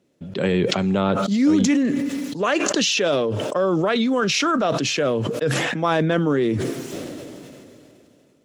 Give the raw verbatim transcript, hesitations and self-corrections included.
I, I'm not. You I, didn't like the show, or right? You weren't sure about the show, if my memory.